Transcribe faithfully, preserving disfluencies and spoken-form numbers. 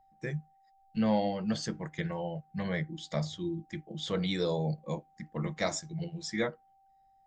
No, no sé por qué no, no me gusta su tipo sonido o tipo lo que hace como música.